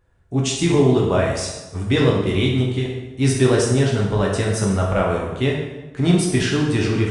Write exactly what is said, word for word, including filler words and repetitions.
Учтиво улыбаясь, в белом переднике и с белоснежным полотенцем на правой руке, к ним спешил дежуривший